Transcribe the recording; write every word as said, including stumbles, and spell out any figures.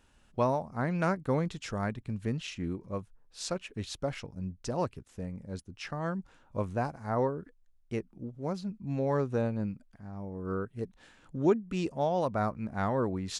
Well, I'm not going to try to convince you of such a special and delicate thing as the charm of that hour. It wasn't more than an hour. It would be all about an hour we